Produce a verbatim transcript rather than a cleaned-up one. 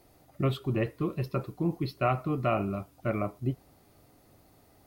Lo scudetto è stato conquistato dalla per la